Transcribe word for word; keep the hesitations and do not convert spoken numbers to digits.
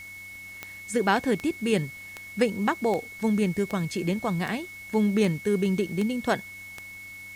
Dự báo thời tiết biển, vịnh Bắc Bộ, vùng biển từ Quảng Trị đến Quảng Ngãi, vùng biển từ Bình Định đến Ninh Thuận.